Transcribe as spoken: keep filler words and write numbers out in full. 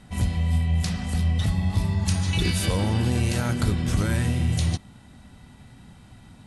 If only I could pray.